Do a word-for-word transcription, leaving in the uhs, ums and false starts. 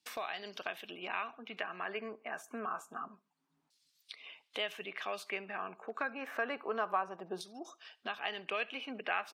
vor einem Dreivierteljahr und die damaligen ersten Maßnahmen. Der für die Kraus GmbH und Co. KG völlig unerwartete Besuch nach einem deutlichen Bedarfs